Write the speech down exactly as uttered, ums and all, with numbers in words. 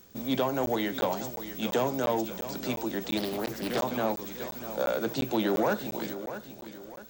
You don't know where you're going. You don't know the people you're dealing with. You don't know uh, the people you're working with.